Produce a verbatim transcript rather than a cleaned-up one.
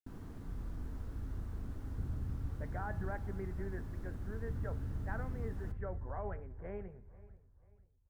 That God directed me to do this, because through this show, not only is this show growing and gaining